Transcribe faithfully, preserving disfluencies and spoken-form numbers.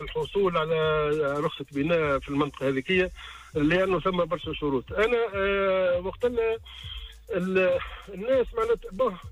الحصول على رخصة بناء في المنطقة هذيك، لأنه ثم برشا شروط. أنا وقت الناس معناتها